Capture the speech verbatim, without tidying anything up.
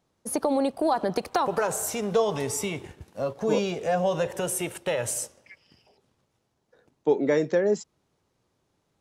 Si komunikuat në TikTok. Po pra, si ndodhi, si, ku i e hodhe këtë si ftesë? Po, nga interesi